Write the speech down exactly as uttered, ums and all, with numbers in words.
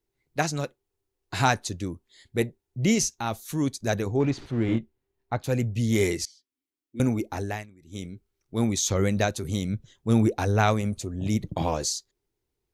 That's not hard to do. But these are fruits that the Holy Spirit actually bears when we align with Him, when we surrender to Him, when we allow Him to lead us.